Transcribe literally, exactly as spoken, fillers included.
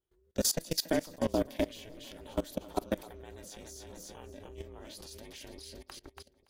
The city spreads all locations and hosts the public amenities and numerous distinctions.